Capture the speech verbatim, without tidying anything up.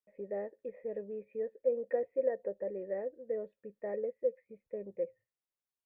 capacidad y servicios en casi la totalidad de hospitales existentes.